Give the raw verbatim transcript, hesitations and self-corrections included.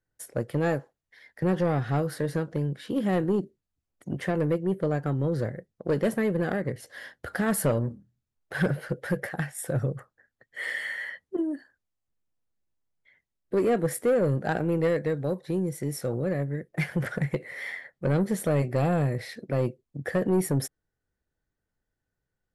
It's like, can I can I draw a house or something? She had me trying to make me feel like I'm Mozart. Wait, that's not even an artist. Picasso. Picasso. But yeah, but still, I I mean, they're they're both geniuses, so whatever. But but I'm just like, gosh, like, cut me some